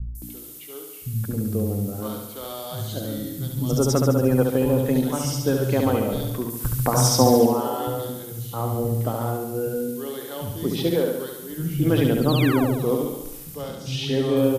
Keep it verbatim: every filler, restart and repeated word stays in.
Mas a Santa Maria da Feira tem quase certeza que é maior, porque passam lá à vontade. Pois chega, imagina, nós vivemos todo, chega